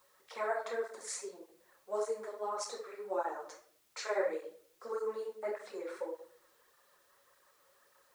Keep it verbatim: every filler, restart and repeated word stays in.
Character of the scene was in the last degree wild, dreary, gloomy, and fearful.